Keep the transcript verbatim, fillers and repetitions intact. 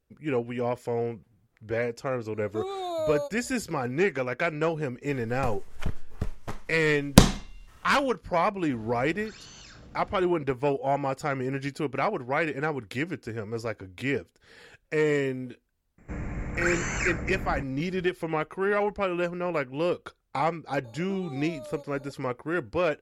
you know, we off on bad terms or whatever. But this is my nigga. Like, I know him in and out. And I would probably write it. I probably wouldn't devote all my time and energy to it, but I would write it and I would give it to him as like a gift. And and, and if I needed it for my career, I would probably let him know, like, look, I'm I do need something like this for my career, but